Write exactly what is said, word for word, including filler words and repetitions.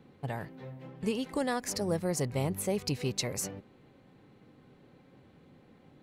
The Equinox delivers advanced safety features,